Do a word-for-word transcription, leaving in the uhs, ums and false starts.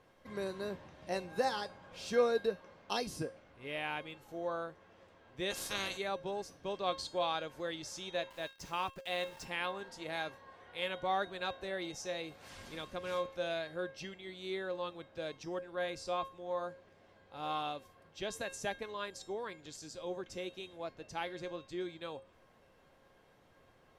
And that should ice it. Yeah, I mean, for this uh, Yale Bulls, Bulldog squad of where you see that, that top-end talent, you have Anna Bargman up there, you say, you know, coming out with uh, her junior year along with uh, Jordan Ray, sophomore. Uh, just that second-line scoring just is overtaking what the Tigers able to do. You know,